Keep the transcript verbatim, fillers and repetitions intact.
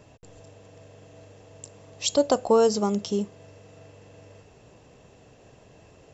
что такое звонки